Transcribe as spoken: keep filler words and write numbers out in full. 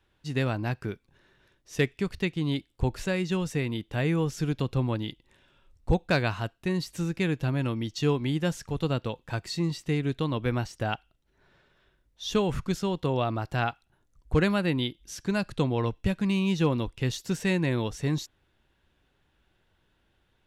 ではなく、積極的に国際情勢に対応するとともに、国家が発展し続けるための道を見出すことだと確信していると述べました。蕭副総統はまた、これまでに少なくともろっぴゃくにん以上の傑出青年を選出